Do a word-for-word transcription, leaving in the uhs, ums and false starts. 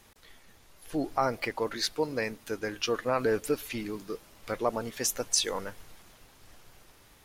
Fu anche corrispondente del giornale The Field per la manifestazione.